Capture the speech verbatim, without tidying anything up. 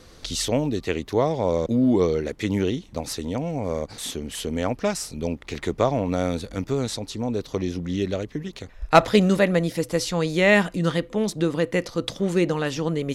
qui sont des territoires où la pénurie d'enseignants se, se met en place. Donc quelque part, on a un, un peu un sentiment d'être les oubliés de la République. Après une nouvelle manifestation hier, une réponse devrait être trouvée dans la journée. Mais